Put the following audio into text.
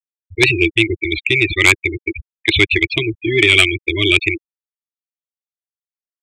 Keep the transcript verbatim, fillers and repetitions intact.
Tõsiselt pingutamas kinnisvaraettevõtted, kes otsivad samuti üürielamute vallas